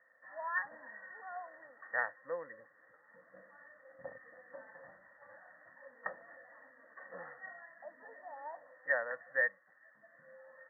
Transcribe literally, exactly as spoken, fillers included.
Walk slowly. Yeah, slowly. Is he dead? Yeah, that's dead.